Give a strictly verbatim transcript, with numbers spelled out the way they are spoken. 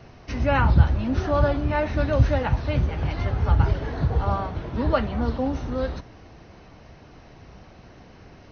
是这样的，您说的应该是六岁两岁减免政策吧？呃，如果您的公司